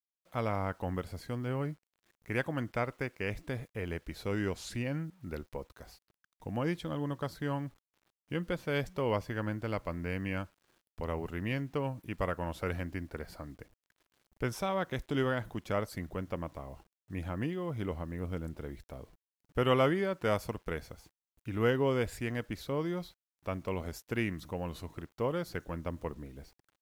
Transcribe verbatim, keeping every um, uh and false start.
a la conversación de hoy, quería comentarte que este es el episodio cien del podcast. Como he dicho en alguna ocasión, yo empecé esto básicamente en la pandemia por aburrimiento y para conocer gente interesante. Pensaba que esto lo iban a escuchar cincuenta matados, mis amigos y los amigos del entrevistado. Pero la vida te da sorpresas, y luego de cien episodios, tanto los streams como los suscriptores se cuentan por miles.